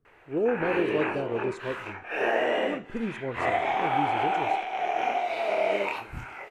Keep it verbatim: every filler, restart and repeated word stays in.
Role models like that are disheartening. No one pities oneself or loses interest.